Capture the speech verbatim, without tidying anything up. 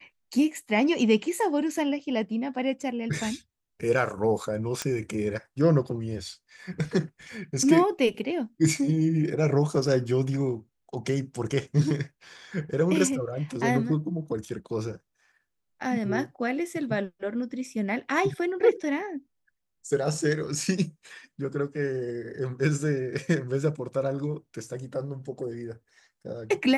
Qué extraño. ¿Y de qué sabor usan la gelatina para echarle al pan? Era roja, no sé de qué era. Yo no comí eso. Es que No te creo. sí, era roja, o sea, yo digo, ok, ¿por qué? Era un restaurante, o sea, no Además, fue como cualquier cosa. además, No, ¿cuál es el valor nutricional? ¡Ay, fue en un restaurante! será cero, sí. Yo creo que en vez de, en vez de aportar algo, te está quitando un poco de vida. Cada-